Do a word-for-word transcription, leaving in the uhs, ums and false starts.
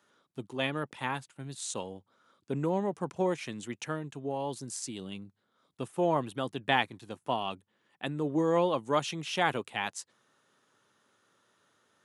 The glamour passed from his soul. The normal proportions returned to walls and ceiling. The forms melted back into the fog, and the whirl of rushing shadow cats